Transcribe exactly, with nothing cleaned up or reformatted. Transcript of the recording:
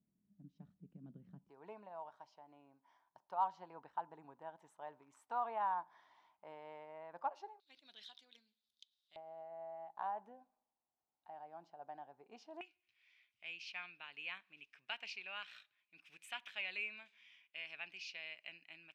המשכתי כמדריכת טיולים לאורך השנים, התואר שלי הוא בכלל בלימודי ארץ ישראל והיסטוריה, וכל השנים הייתי מדריכת טיולים. עד ההיריון של הבן הרביעי שלי, אי שם בעלייה מנקבת השילוח עם קבוצת חיילים, הבנתי שאין אין